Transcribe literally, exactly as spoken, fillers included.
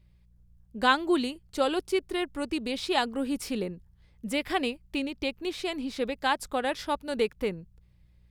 গাঙ্গুলি চলচ্চিত্রের প্রতি বেশি আগ্রহী ছিলেন, যেখানে তিনি টেকনিশিয়ান হিসেবে কাজ করার স্বপ্ন দেখতেন।